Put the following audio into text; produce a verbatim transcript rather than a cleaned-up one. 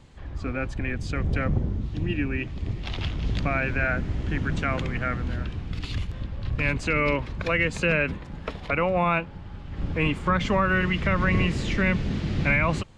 So that's going to get soaked up immediately by that paper towel that we have in there. And so, like I said, I don't want any fresh water to be covering these shrimp, and I also